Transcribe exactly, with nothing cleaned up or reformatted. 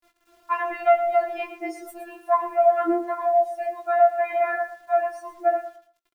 Para los dientes utiliza una herramienta como centro para freír azúcares.